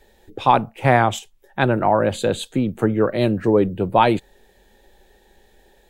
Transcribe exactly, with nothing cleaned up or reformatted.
podcast, and an R S S feed for your Android device.